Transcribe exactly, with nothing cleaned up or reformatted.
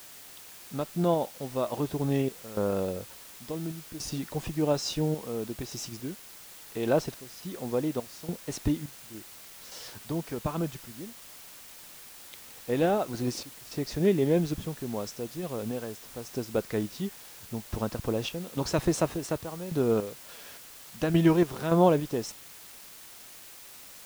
Maintenant, on va retourner euh, dans le menu P C, configuration euh, de P C six deux. Et là, cette fois-ci, on va aller dans son S P U deux. Donc, euh, paramètres du plugin. Et là, vous allez sélectionner les mêmes options que moi, c'est-à-dire euh, Nearest Fastest Baud Quality, donc pour interpolation. Donc, ça fait, ça fait, ça permet de d'améliorer vraiment la vitesse.